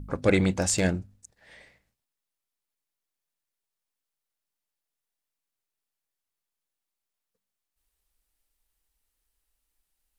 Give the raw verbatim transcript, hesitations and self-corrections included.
por, por imitación.